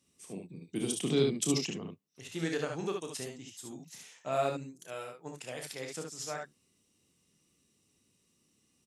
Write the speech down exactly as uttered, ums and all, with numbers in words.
gefunden. Würdest du dem zustimmen? Ich stimme dir da hundertprozentig zu ähm, äh, und greife gleich sozusagen